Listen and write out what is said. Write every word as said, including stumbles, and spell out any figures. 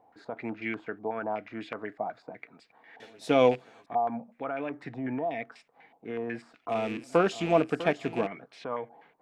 sucking juice or blowing out juice every five seconds. So um, what I like to do next is, um, first you want to protect your grommet. So